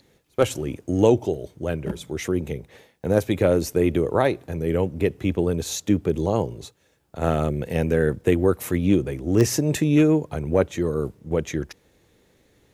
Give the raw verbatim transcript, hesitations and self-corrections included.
especially local lenders, were shrinking. And that's because they do it right and they don't get people into stupid loans. Um, and they're, they work for you. They listen to you on what you're, what you're